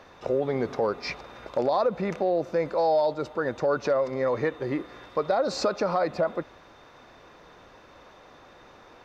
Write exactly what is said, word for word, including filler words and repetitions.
holding the torch. A lot of people think, oh, I'll just bring a torch out and, you know, hit the heat. But that is such a high temperature.